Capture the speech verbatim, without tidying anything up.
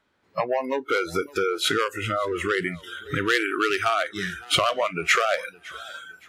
Uh, Juan Lopez that uh, Cigar Aficionado was rating. They rated it really high, so I wanted to try it.